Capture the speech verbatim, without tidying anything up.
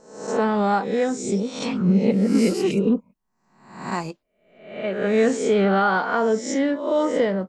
はヨシ。はい。えっと、ヨシは、あの、中高生の